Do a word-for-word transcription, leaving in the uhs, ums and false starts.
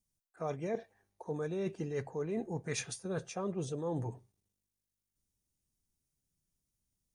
Karger, komeleyekî lêkolîn û pêşxistina çand û ziman bû